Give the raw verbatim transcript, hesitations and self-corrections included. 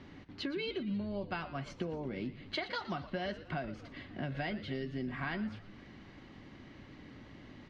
To read more about my story, check out my first post, Adventures in Hans